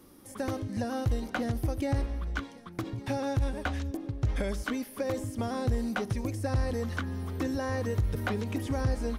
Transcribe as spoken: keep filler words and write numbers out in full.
Stop loving, can't forget her. Her sweet face smiling, get you excited, delighted, the feeling keeps rising.